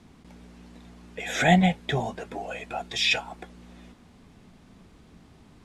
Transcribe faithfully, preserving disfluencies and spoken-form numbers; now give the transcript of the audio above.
A friend had told the boy about the shop.